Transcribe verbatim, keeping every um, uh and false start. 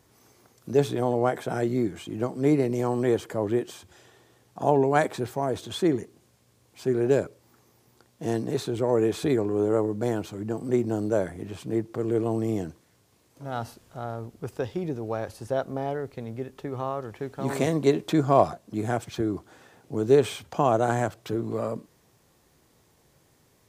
This is the only wax I use. You don't need any on this because it's all the wax as far as to seal it, seal it up. And this is already sealed with a rubber band, so you don't need none there. You just need to put a little on the end. Now, uh, with the heat of the wax, does that matter? Can you get it too hot or too cold? You can get it too hot. You have to, with this pot, I have to uh,